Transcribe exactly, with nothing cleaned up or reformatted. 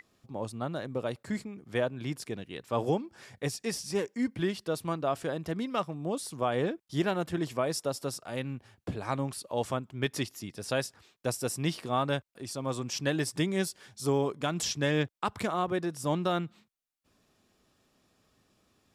auseinander. Im Bereich Küchen werden Leads generiert. Warum? Es ist sehr üblich, dass man dafür einen Termin machen muss, weil jeder natürlich weiß, dass das einen Planungsaufwand mit sich zieht. Das heißt, dass das nicht gerade, ich sag mal, so ein schnelles Ding ist, so ganz schnell abgearbeitet, sondern